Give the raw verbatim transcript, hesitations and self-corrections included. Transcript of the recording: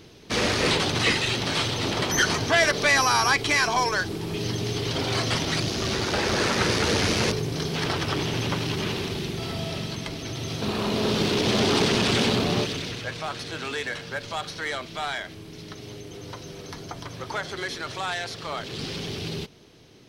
Prepare to bail out. I can't hold her. Red Fox two to leader. Red Fox three on fire. Request permission to fly escort.